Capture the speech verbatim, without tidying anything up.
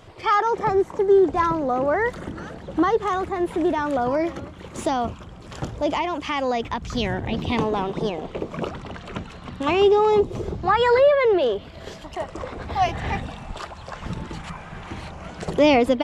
paddle tends to be down lower. My paddle tends to be down lower. So, like, I don't paddle like up here. I paddle down here. Why are you going? Why are you leaving me? Wait. There's a